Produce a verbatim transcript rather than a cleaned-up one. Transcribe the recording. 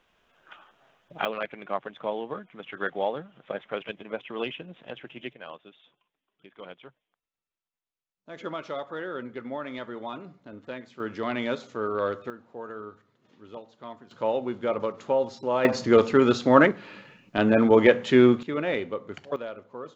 I would like to turn the conference call over to Mister Greg Waller, Vice President of Investor Relations and Strategic Analysis. Please go ahead, sir. Thanks very much, Operator, and good morning, everyone. And thanks for joining us for our third quarter results conference call. We've got about twelve slides to go through this morning, and then we'll get to Q and A. But before that, of course,